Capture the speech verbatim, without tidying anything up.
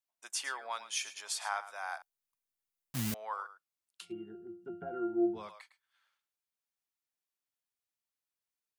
the tier one should just have that more cater, the better rule book.